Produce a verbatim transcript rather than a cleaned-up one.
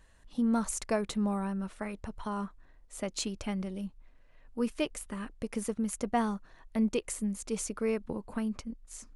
"He must go tomorrow, I'm afraid, Papa," said she tenderly. "We fixed that because of Mister Bell and Dixon's disagreeable acquaintance."